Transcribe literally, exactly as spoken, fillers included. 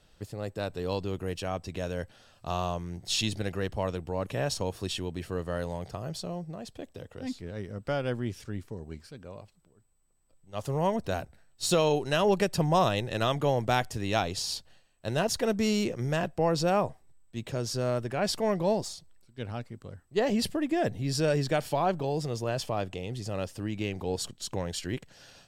everything like that. They all do a great job together. Um, she's been a great part of the broadcast. Hopefully she will be for a very long time. So nice pick there, Chris. Thank you. I, about every three, four weeks I go off the board. Nothing wrong with that. So now we'll get to mine, and I'm going back to the ice. And that's going to be Matt Barzal because uh, the guy's scoring goals. He's a good hockey player. Yeah, he's pretty good. He's uh, He's got five goals in his last five games. He's on a three-game goal scoring streak.